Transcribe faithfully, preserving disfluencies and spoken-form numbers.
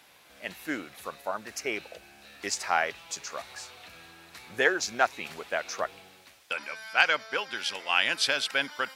and food from farm to table is tied to trucks. There's nothing without trucking. The Nevada Builders Alliance has been